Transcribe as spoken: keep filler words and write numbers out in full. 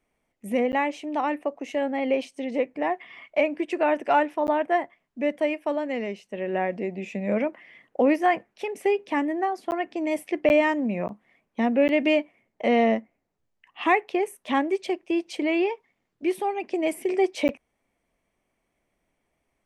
Z'ler şimdi alfa kuşağını eleştirecekler. En küçük artık alfalar da betayı falan eleştirirler diye düşünüyorum. O yüzden kimse kendinden sonraki nesli beğenmiyor. Yani böyle bir e, herkes kendi çektiği çileyi bir sonraki nesil de çek